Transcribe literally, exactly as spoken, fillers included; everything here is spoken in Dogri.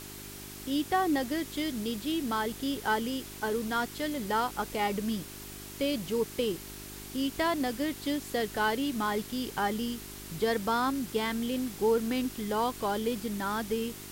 ईटानगर च निजी मालकी आह्‌ली अरुणाचल ला अकैडमी ते जोटे, ईटानगर च सरकारी मालकी आह्‌ली Jarbom Gamlin government law college नांऽ दे